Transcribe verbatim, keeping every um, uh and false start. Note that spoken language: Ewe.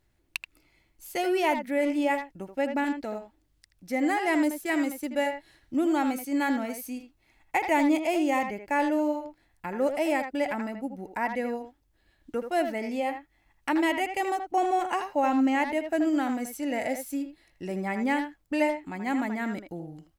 Se wuiadrelia ɖoƒe gbãtɔ. Dzena le ame sia ame si be nunɔamesi nanɔ esi. Eɖanye eya ɖeka loo alo eya kple ame bubu aɖewo. Ɖoƒe evelia. Ame aɖeke mekpɔ mɔ axɔ ame aɖe ƒe nunɔamesi le esi le nyanya kple manyamanya me o.